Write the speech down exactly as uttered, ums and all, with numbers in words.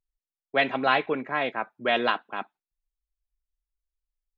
แวนทำร้ายคนไข้ครับแวนหลับครับ